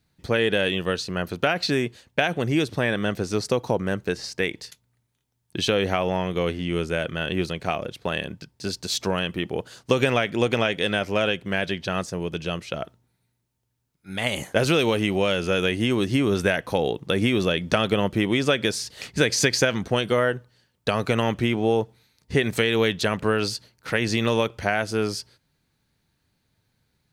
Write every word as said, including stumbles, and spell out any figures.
Played at University of Memphis. But actually, back when he was playing at Memphis, it was still called Memphis State. To show you how long ago he was at, he was in college playing, just destroying people, looking like looking like an athletic Magic Johnson with a jump shot. Man, that's really what he was. Like he was, he was that cold. Like he was like dunking on people. He's like a, he's like six seven point guard, dunking on people, hitting fadeaway jumpers, crazy no look passes.